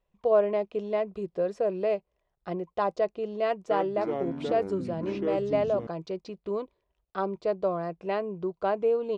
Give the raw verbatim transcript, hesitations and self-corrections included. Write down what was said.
पोरण्या किल्ल्यांत भितर सरले आनी ताच्या किल्ल्यांत जाल्ल्या खुबश्या झुजांनी मेल्ल्या लोकांचें चिंतून आमच्या दोळ्यांतल्यान दुकां देंवलीं.